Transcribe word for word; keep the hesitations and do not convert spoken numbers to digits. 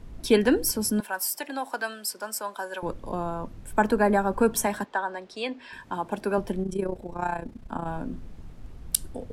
келдім, сосын француз тілін оқыдым, содан соң қазір ә, Португалияға көп саяхаттағаннан кейін ә, португал тілінде оқуға ә,